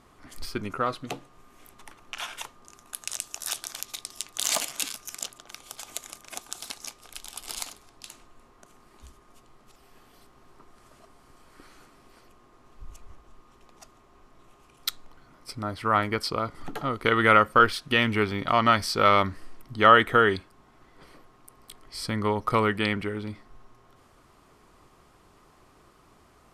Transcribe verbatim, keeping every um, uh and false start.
Sidney Crosby. It's a nice Ryan Getzlaf. Okay, we got our first game jersey. Oh, nice. Um, Jari Kurri. Single color game jersey.